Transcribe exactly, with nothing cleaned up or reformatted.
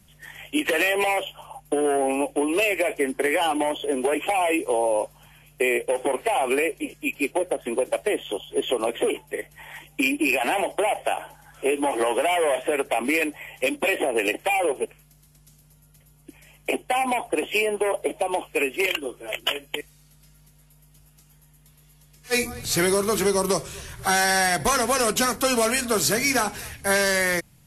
Y tenemos un, un mega que entregamos en Wi-Fi o, eh, o por cable y, y que cuesta cincuenta pesos. Eso no existe. Y, y ganamos plata. Hemos logrado hacer también empresas del Estado. Estamos creciendo, estamos creyendo realmente. Se me cortó, se me cortó. Eh, bueno, bueno, ya estoy volviendo enseguida. Eh...